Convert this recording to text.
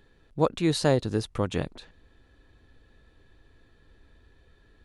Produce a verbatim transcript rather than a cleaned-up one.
What do you say to this project?